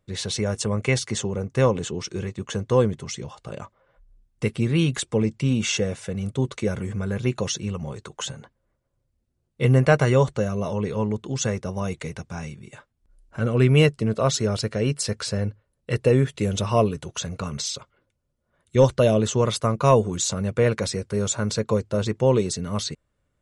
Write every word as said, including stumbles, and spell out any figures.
sijaitsevan keskisuuren teollisuusyrityksen toimitusjohtaja, teki Rikspolitischeferin tutkijaryhmälle rikosilmoituksen. Ennen tätä johtajalla oli ollut useita vaikeita päiviä. Hän oli miettinyt asiaa sekä itsekseen että yhtiönsä hallituksen kanssa. Johtaja oli suorastaan kauhuissaan ja pelkäsi, että jos hän sekoittaisi poliisin asiaan,